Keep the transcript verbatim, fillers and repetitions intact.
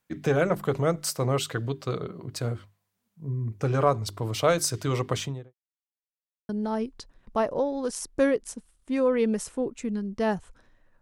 И ты реально в какой-то момент становишься, как будто у тебя толерантность повышается, и ты уже почти не... The night, by all the spirits of fury, misfortune and death,